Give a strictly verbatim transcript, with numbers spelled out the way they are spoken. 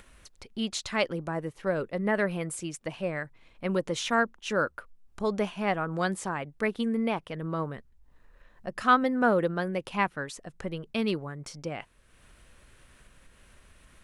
each tightly by the throat. Another hand seized the hair, and with a sharp jerk, pulled the head on one side, breaking the neck in a moment. A common mode among the Kaffirs of putting anyone to death.